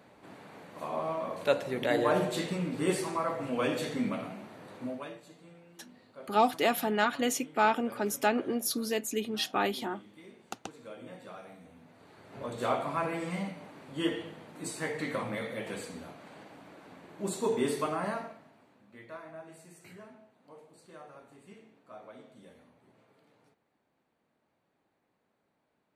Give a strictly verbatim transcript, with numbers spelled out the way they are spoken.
तथ्य जुटाए जाए। Braucht er vernachlässigbaren, konstanten zusätzlichen Speicher?